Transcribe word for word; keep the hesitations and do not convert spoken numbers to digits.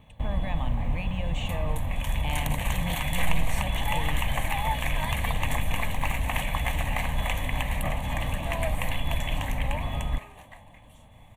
program on my radio show, and it has been such a